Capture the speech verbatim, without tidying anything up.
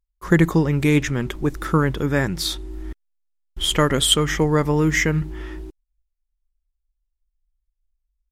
critical engagement with current events, start a social revolution,